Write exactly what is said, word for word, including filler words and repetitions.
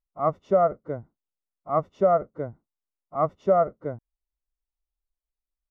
овчарка, овчарка, овчарка.